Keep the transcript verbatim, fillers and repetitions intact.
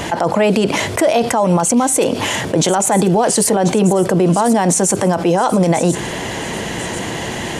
atau kredit ke akaun masing-masing. Penjelasan dibuat susulan timbul kebimbangan sesetengah pihak mengenai